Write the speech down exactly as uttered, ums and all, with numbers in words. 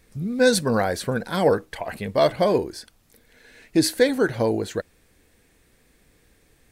mesmerized for an hour talking about hoes. His favorite hoe was